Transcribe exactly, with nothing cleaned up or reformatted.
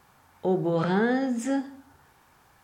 Oborenz